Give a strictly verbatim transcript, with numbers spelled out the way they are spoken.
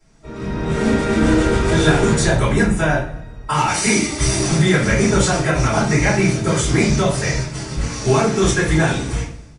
La lucha comienza aquí. Bienvenidos al Carnaval de Cádiz dos mil doce. Cuartos de final.